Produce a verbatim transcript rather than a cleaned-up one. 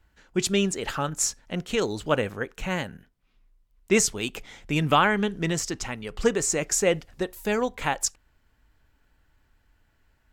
which means it hunts and kills whatever it can. This week, the Environment Minister Tanya Plibersek said that feral cats